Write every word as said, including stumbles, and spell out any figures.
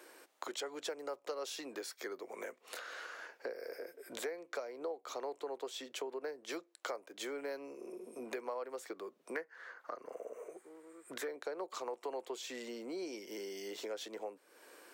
ぐちゃぐちゃになったらしいんですけれどもね、えー、前回のカノトの年、ちょうどねじゅっかんってじゅうねんで回りますけどね、あのー、前回のカノトの年に東日本